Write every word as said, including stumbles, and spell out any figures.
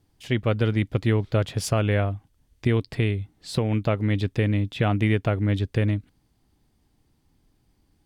ਵਿਸ਼ਵ ਪੱਧਰ ਦੀ ਪ੍ਰਤੀਯੋਗਤਾ 'ਚ ਹਿੱਸਾ ਲਿਆ ਅਤੇ ਉੱਥੇ ਸੋਨ ਤਗਮੇ ਜਿੱਤੇ ਨੇ, ਚਾਂਦੀ ਦੇ ਤਗਮੇ ਜਿੱਤੇ ਨੇ।